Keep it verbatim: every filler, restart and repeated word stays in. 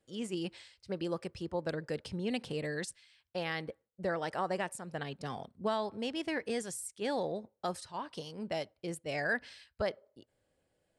easy to maybe look at people that are good communicators and they're like, oh, they got something I don't. Well, maybe there is a skill of talking that is there, but